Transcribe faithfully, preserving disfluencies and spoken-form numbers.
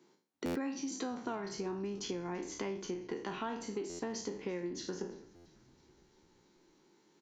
The greatest authority on meteorites stated that the height of its first appearance was a